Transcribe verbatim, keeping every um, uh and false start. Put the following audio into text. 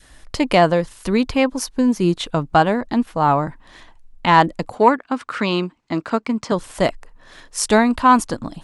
together three tablespoons each of butter and flour. Add a quart of cream and cook until thick, stirring constantly.